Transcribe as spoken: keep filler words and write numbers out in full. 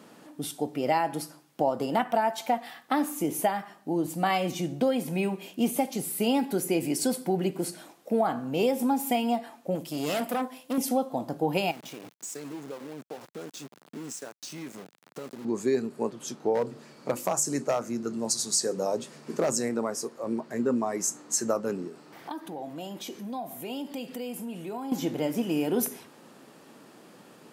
Os cooperados podem, na prática, acessar os mais de dois mil e setecentos serviços públicos com a mesma senha com que entram em sua conta corrente. Sem dúvida alguma, importante iniciativa, tanto do governo quanto do Cicobi, para facilitar a vida da nossa sociedade e trazer ainda mais, ainda mais cidadania. Atualmente, noventa e três milhões de brasileiros